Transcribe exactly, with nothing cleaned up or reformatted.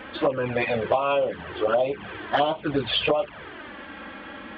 from in the environs, right? After the destruction